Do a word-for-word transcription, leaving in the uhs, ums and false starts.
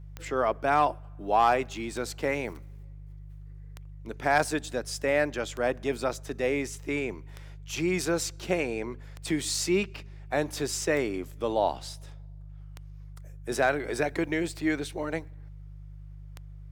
Scripture about why Jesus came. The passage that Stan just read gives us today's theme. Jesus came to seek and to save the lost. Is that, is that good news to you this morning?